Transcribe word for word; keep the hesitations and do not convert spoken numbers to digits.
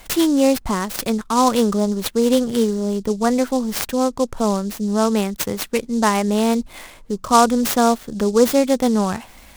Fifteen years passed, and all England was reading eagerly the wonderful historical poems and romances written by a man who called himself the Wizard of the North.